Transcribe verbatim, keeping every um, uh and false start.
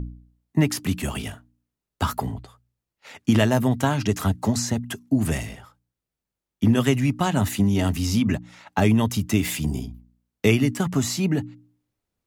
n'explique rien. Par contre, il a l'avantage d'être un concept ouvert. Il ne réduit pas l'infini invisible à une entité finie, et il est impossible